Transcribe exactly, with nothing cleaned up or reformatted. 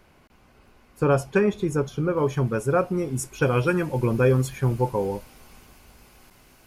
"Coraz częściej zatrzymywał się bezradnie i z przerażeniem oglądając się wokoło."